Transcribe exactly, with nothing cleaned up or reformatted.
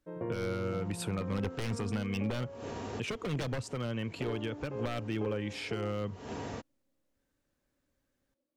ö, viszonylatban, hogy a pénz az nem minden. És sokkal inkább azt emelném ki, hogy Pep Guardiola is ö,